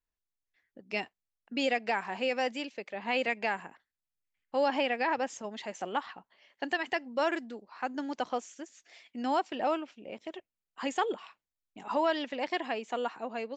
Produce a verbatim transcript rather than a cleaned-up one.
جا- بيرجعها. هي بقى دي الفكرة، هيرجعها. هو هيرجعها بس هو مش هيصلحها. فانت محتاج برضو حد متخصص ان هو في الاول وفي الاخر هيصلح. يعني هو اللي في الاخر هيصلح او هيبص